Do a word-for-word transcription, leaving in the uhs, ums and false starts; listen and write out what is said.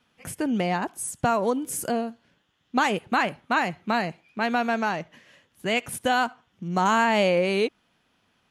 sechsten März bei uns, äh, Mai, Mai, Mai, Mai, Mai, Mai, Mai, Mai, sechster Mai